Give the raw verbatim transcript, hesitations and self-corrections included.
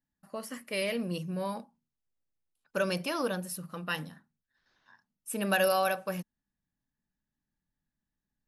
cosas que él mismo prometió durante sus campañas. Sin embargo, ahora pues